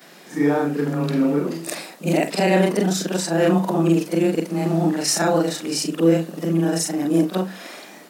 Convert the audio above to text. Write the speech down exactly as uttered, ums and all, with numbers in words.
en términos de número? Mira, claramente nosotros sabemos como Ministerio que tenemos un rezago de solicitudes en términos de saneamiento